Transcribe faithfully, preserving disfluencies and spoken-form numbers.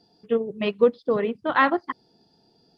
to make good stories. So I was